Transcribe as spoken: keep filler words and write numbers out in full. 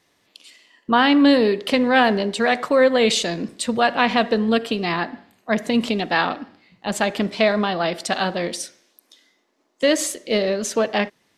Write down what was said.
My mood can run in direct correlation to what I have been looking at or thinking about as I compare my life to others. This is what